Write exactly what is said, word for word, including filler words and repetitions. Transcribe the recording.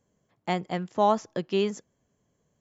and enforce against